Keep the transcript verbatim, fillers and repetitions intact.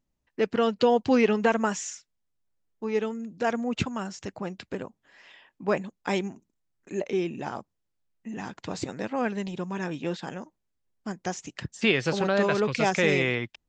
De pronto pudieron dar más, pudieron dar mucho más, te cuento, pero bueno, hay la, eh, la, la actuación de Robert De Niro maravillosa, ¿no? Fantástica, Sí, esa es como una de todo las lo que cosas hace él. que,